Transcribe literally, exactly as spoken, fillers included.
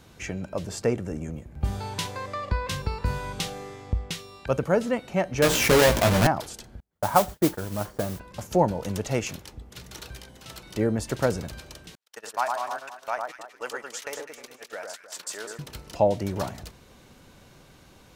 of the State of the Union. But the President can't just show up unannounced. The House Speaker must send a formal invitation. Dear Mister President, it is my honor to invite you to deliver your State of the Union address. Sincerely, Paul D. Ryan.